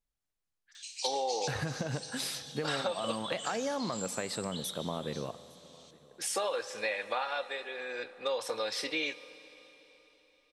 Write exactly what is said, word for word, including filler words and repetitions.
おでもあのえアイアンマンが最初なんですか、マーベルは。そうですね、マーベルのそのシリー